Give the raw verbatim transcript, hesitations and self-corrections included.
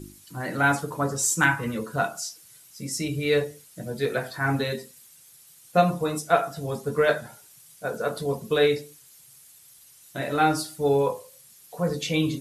and it allows for quite a snap in your cuts. So you see here, if I do it left-handed, thumb points up towards the grip, uh, up towards the blade, and it allows for quite a change